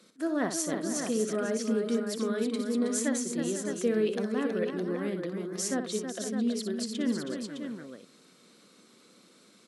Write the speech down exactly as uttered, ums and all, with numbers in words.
The last sentence gave rise in the Duke's mind to the necessity of a very elaborate memorandum on the subject of amusements generally.